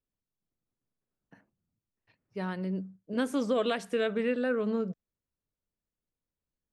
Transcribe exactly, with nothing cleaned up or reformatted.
Yani nasıl zorlaştırabilirler onu